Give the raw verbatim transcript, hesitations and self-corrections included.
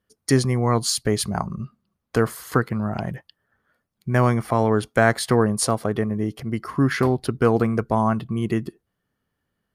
Disney World's Space Mountain, their frickin' ride. Knowing a follower's backstory and self-identity can be crucial to building the bond needed